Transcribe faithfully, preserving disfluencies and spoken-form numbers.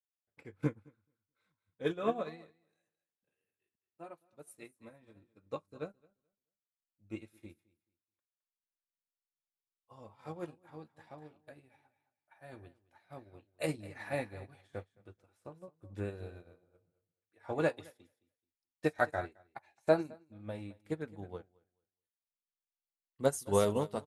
اللي هو إيه، تعرف بس إيه تمانج ال الضغط ده بإفيه. آه، حاول حاول تحوّل أي ح حاول تحوّل أي حاجة وِحشة بتحصل لك ب حوّلها إفيه، تضحك عليه، أحسن ما يتكبت جواك. بس ونقطة